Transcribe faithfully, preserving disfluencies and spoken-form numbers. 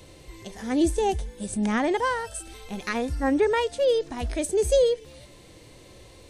If Honey's dick is not in a box and is under my tree by Christmas Eve,